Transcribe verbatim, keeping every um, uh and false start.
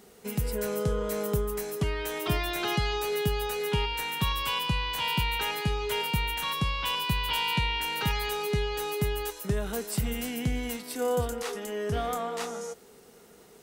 Mehchi chon tera